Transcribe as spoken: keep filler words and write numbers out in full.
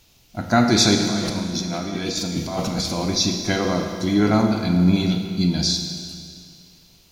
Accanto ai sei Python originali recitano i partner storici Carol Cleveland e Neil Innes.